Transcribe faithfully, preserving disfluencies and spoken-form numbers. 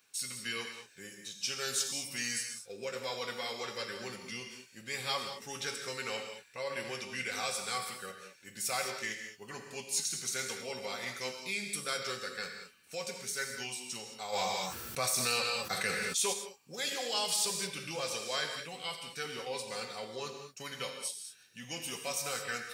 see the bill, the, the children's school fees, or whatever, whatever, whatever they want to do. If they have a project coming up, probably want to build a house in Africa, they decide, okay, we're going to put sixty percent of all of our income into that joint account. forty percent goes to our personal account. So when you have something to do as a wife, you don't have to tell your husband, I want twenty dollars. You go to your personal account,